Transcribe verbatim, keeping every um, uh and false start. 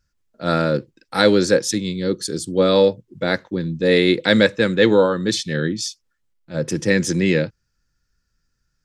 Uh, I was at Singing Oaks as well back when they, I met them. They were our missionaries uh, to Tanzania.